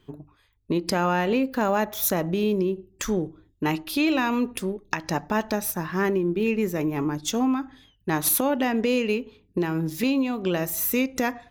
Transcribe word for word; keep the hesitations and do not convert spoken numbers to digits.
Nitawaalika watu sabini tu na kila mtu atapata sahani mbili za nyama choma na soda mbili na mvinyo glasi sita